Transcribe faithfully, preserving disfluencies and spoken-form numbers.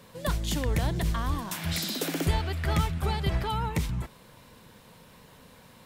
Not short on ash. Debit card, credit card.